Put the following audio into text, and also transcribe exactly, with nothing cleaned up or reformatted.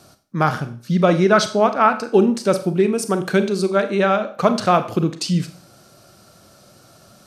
machen, wie bei jeder Sportart. Und das Problem ist, man könnte sogar eher kontraproduktiv